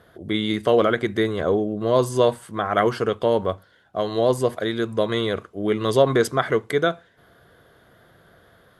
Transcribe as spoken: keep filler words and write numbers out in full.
وبيطول عليك الدنيا، او موظف ما عليهوش رقابة، او موظف قليل الضمير والنظام بيسمح له بكده،